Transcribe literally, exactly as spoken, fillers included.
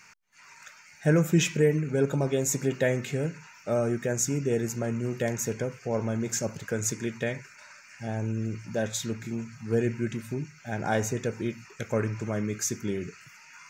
Hello fish friend, welcome again cichlid tank here. Uh, you can see there is my new tank setup for my mixed African cichlid tank, and that's looking very beautiful, and I set up it according to my mixed cichlid.